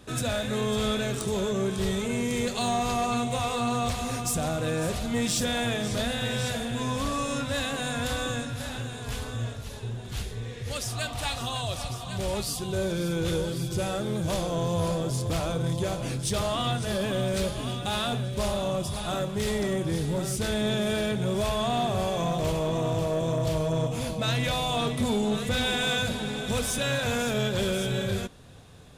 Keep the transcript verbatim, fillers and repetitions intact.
تنور خونی آقا سرت میشه مهمونه. مسلم تنهاست، مسلم تنهاست، برگرد جان عباس امیری حسین و میا کوفه حسین.